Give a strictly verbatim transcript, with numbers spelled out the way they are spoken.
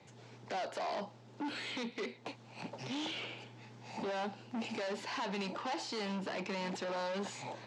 That's all. Yeah, if you guys have any questions, I can answer those.